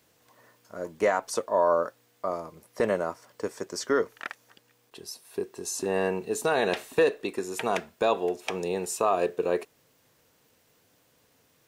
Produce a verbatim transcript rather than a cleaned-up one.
uh, gaps are um, thin enough to fit the screw. Just fit this in. It's not going to fit because it's not beveled from the inside, but I can